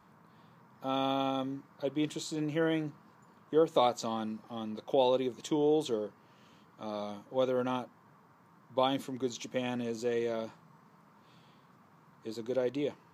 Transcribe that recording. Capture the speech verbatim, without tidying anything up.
Um, I'd be interested in hearing your thoughts on, on the quality of the tools, or uh, whether or not buying from Goods Japan is a uh, is a good idea.